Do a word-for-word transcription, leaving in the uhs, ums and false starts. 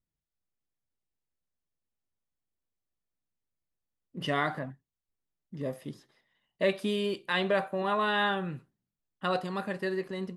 Já, cara, já fiz. É que a Embracon, ela, ela tem uma carteira de cliente